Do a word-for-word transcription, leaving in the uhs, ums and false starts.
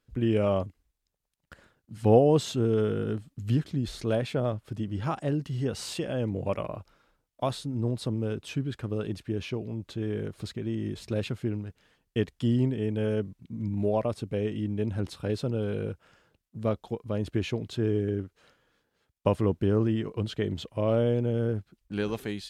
bliver vores øh, virkelige slasher, fordi vi har alle de her seriemordere, også nogen, som øh, typisk har været inspiration til forskellige slasherfilm. Ed Gein, en øh, morder tilbage i nitten halvtredserne, var, var inspiration til Buffalo Bill i Ondskabens Øjne. Leatherface